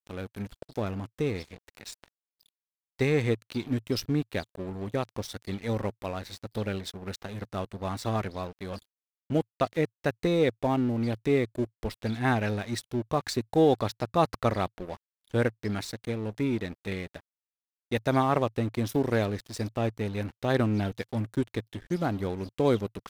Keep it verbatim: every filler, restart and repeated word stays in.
löytynyt kuvailma T-hetkestä. T-hetki nyt jos mikä kuuluu jatkossakin eurooppalaisesta todellisuudesta irtautuvaan saarivaltioon, mutta että T-pannun ja T-kupposten äärellä istuu kaksi kookasta katkarapua sörppimässä kello viiden teetä. Ja tämä arvatenkin surrealistisen taiteilijan taidonnäyte on kytketty hyvän joulun toivotukseen